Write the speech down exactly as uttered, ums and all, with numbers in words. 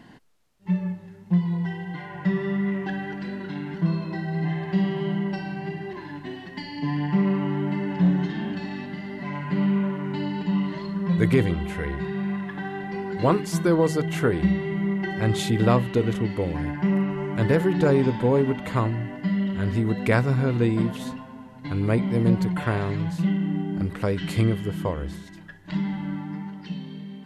The Giving Tree. Once there was a tree, and she loved a little boy, and every day the boy would come, and he would gather her leaves and make them into crowns and play king of the forest.